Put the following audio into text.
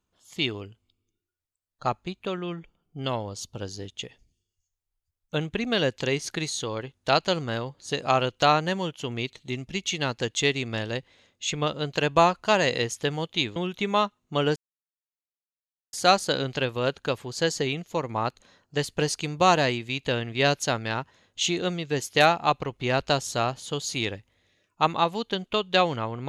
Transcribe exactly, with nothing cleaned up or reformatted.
Fiul. Capitolul nouăsprezece. În primele trei scrisori, tatăl meu se arăta nemulțumit din pricina tăcerii mele și mă întreba care este motivul. În ultima mă lăsa să întrevăd că fusese informat despre schimbarea ivită în viața mea și îmi vestea apropiata sa sosire. Am avut întotdeauna un